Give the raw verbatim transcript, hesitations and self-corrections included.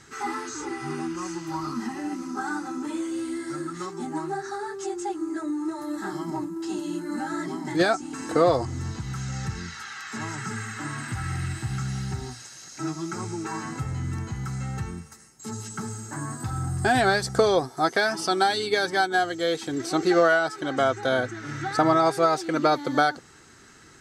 And another one. I'm hurting while I'm with you. And another and one. My heart can't take no more. I won't keep running back. Yeah, cool. Anyways, cool. Okay, so now you guys got navigation. Some people are asking about that. Someone also asking about the back